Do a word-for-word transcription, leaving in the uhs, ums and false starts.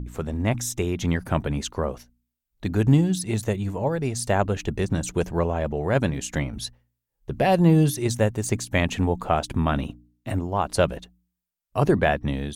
for the next stage in your company's growth. The good news is that you've already established a business with reliable revenue streams. The bad news is that this expansion will cost money, and lots of it. Other bad news